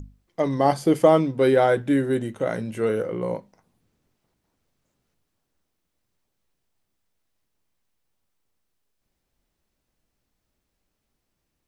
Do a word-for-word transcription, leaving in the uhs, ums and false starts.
a massive fan, but yeah, I do really quite enjoy it a lot.